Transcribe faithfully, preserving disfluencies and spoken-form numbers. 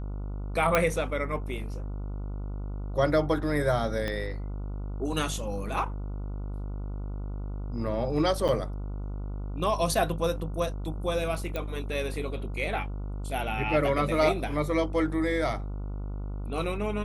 Cabeza, pero no piensa. ¿Cuántas oportunidades? ¿Una sola? No, una sola. No, o sea, tú puedes, tú puedes, tú puedes básicamente decir lo que tú quieras. O sea, la, sí, pero una sola, una sola oportunidad. No, no, no, no.